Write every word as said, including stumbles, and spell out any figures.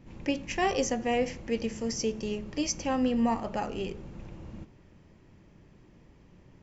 Petra IS A very beautiful City Please Tell Me More about IT